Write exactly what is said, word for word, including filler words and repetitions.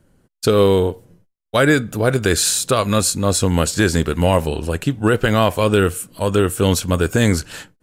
So why did why did they stop? Not not so much Disney, but Marvel. Like keep ripping off other other films from other things.